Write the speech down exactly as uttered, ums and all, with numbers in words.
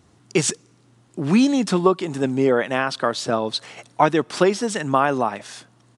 is we need to look into the mirror and ask ourselves, are there places in my life